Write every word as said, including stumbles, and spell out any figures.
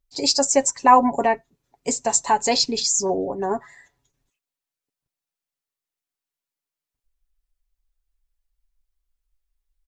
ich das jetzt glauben oder ist das tatsächlich so, ne?